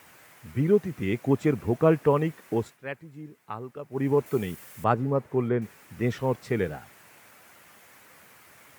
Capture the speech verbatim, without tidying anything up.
বিরতিতে কোচের vocal tonic ও স্ট্র্যাটেজির হালকা পরিবর্তনেই বাজিমাত করলেন দেশর ছেলেরা।